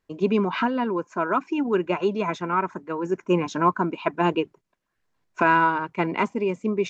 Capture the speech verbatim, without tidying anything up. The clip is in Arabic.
جيبي محلل واتصرفي وارجعي لي عشان اعرف اتجوزك تاني، عشان هو كان بيحبها جدا. فكان آسر ياسين بيش